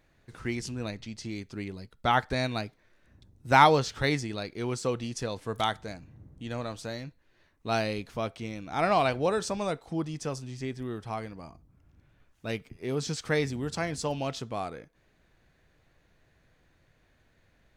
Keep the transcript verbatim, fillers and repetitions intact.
create something like G T A three. Like back then, like that was crazy. Like it was so detailed for back then. You know what I'm saying? Like fucking, I don't know. Like what are some of the cool details in G T A three we were talking about? Like it was just crazy. We were talking so much about it.